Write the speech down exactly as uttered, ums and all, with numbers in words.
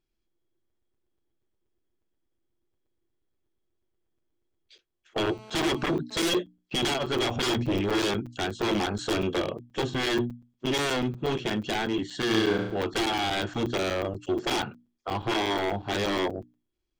我这个不这提到这个话题，我也感受蛮深的，就是因为目前家里是我在负责煮饭，然后还有